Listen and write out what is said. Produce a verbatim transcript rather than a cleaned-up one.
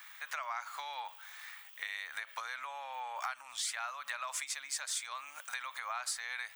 de trabajo eh, después de lo anunciado, ya la oficialización de lo que va a ser